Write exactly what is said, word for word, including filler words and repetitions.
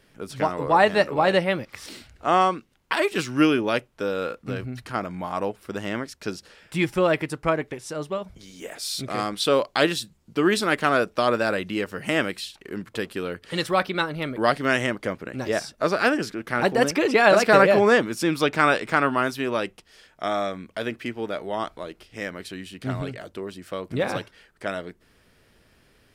That's kind why, of why the why the hammocks? Um, I just really like the the mm-hmm. kind of model for the hammocks because. Do you feel like it's a product that sells well? Yes. Okay. Um. So I just the reason I kind of thought of that idea for hammocks in particular. And it's Rocky Mountain Hammock. Rocky Mountain Hammock Company. Nice. Yeah. I was like, I think it's kind of cool. I, that's name. good. Yeah. I that's like kind of yeah. cool name. It seems like kind of it kind of reminds me like. Um, I think people that want like hammocks are usually kind of mm-hmm. like outdoorsy folk. And yeah. It's like kind of.